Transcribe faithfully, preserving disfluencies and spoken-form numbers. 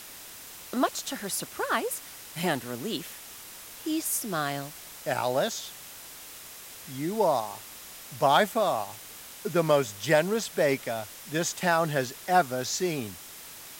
Much to her surprise and relief, he smiled. Alice, you are, by far, the most generous baker this town has ever seen.